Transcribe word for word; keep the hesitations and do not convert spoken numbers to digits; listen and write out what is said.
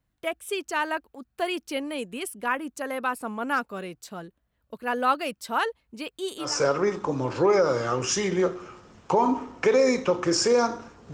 Taxi चालक उत्तरी Chennai this गाड़ी चलयबासँ मना करैत छल। ओकरा लगैत छल जे ई